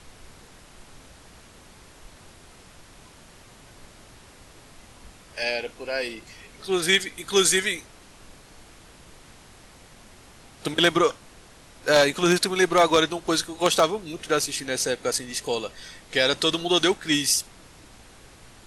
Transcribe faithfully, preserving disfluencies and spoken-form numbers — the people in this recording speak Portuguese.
Era por aí. Inclusive, inclusive, tu me lembrou, é, inclusive tu me lembrou agora de uma coisa que eu gostava muito de assistir nessa época assim de escola, que era Todo Mundo Odeia o Chris.